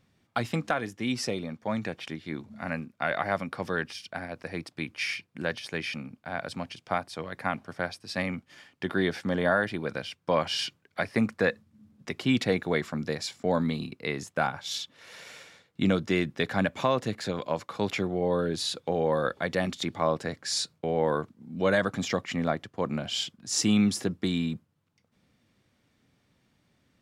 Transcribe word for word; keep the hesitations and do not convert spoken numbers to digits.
I think that is the salient point, actually, Hugh. And I, I haven't covered uh, the hate speech legislation uh, as much as Pat, so I can't profess the same degree of familiarity with it. But I think that the key takeaway from this for me is that, you know, the the kind of politics of, of culture wars or identity politics or whatever construction you like to put in it seems to be